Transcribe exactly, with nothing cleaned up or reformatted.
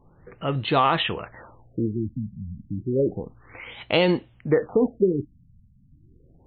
of Joshua. And that since there's